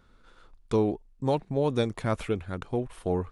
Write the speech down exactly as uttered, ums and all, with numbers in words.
Though not more than Catherine had hoped for,